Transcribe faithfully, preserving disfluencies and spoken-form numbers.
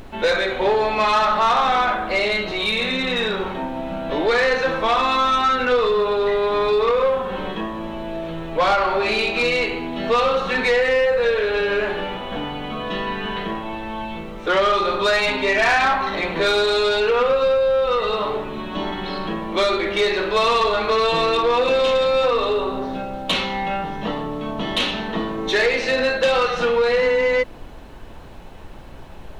Baby, pour my heart into you. Where's the fun? Oh, why don't we get close together? Throw the blanket out and cuddle. But the kids are blowing bubbles, chasing the dust away.